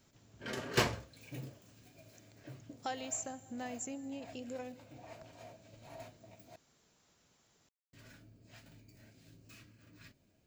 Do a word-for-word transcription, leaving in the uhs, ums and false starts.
алиса найди мне игры